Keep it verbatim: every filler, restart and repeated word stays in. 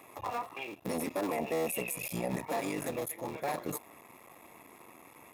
Principalmente se exigían detalles de los contratos